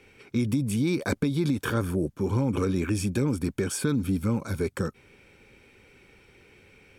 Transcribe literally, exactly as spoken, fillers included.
est dédié à payer les travaux pour rendre les résidences des personnes vivant avec un